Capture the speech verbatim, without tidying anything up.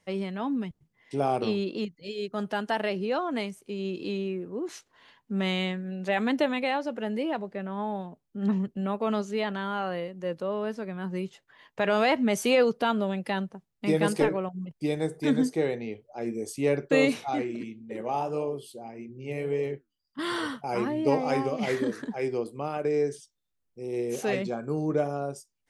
país enorme Claro. y, y, y con tantas regiones y, y uf, me, realmente me he quedado sorprendida porque no, no, no conocía nada de, de todo eso que me has dicho. Pero ves, me sigue gustando, me encanta, me Tienes encanta que, Colombia. tienes, tienes que venir. Hay desiertos, Sí. hay nevados, hay nieve, hay, Ay, do- ay, hay, do- hay ay. dos, hay dos mares, eh, hay Sí, llanuras.